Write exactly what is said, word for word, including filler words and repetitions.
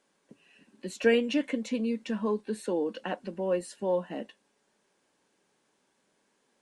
The stranger continued to hold the sword at the boy's forehead.